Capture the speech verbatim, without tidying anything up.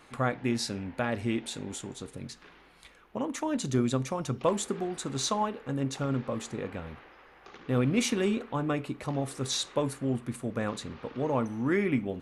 practice and bad hips and all sorts of things. What I'm trying to do is I'm trying to boast the ball to the side and then turn and boast it again. Now initially I make it come off the both walls before bouncing, but what I really want